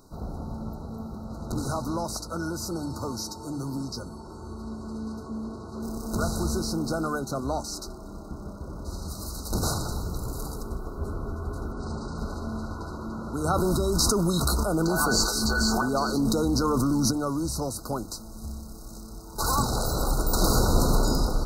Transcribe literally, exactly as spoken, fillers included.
We have lost a listening post in the region. Requisition generator lost. We have engaged a weak enemy force. We are in danger of losing a resource point.